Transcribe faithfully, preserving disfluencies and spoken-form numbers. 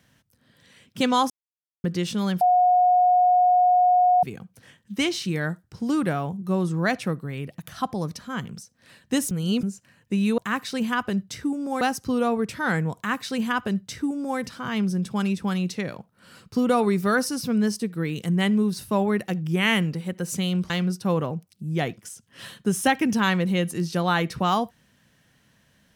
Kim also additional information. This year, Pluto goes retrograde a couple of times. This means the U S actually happened two more. U S Pluto return will actually happen two more times in twenty twenty-two. Pluto reverses from this degree and then moves forward again to hit the same times total. Yikes. The second time it hits is July twelfth.